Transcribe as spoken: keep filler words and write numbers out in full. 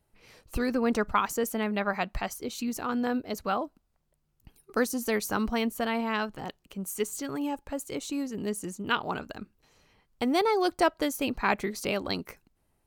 through the winter process, and I've never had pest issues on them as well. Versus there's some plants that I have that consistently have pest issues, and this is not one of them. And then I looked up the Saint Patrick's Day link